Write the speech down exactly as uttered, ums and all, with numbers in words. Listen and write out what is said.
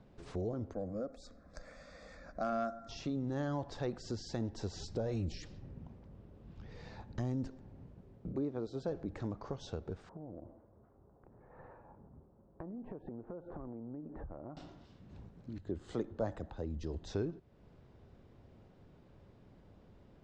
four in Proverbs. Uh, she now takes the centre stage. And we've, as I said, we come across her before. And interesting, the first time we meet her, you could flick back a page or two.